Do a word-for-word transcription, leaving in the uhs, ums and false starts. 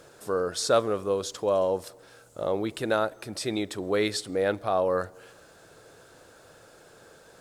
for seven of those twelve. Uh, we cannot continue to waste manpower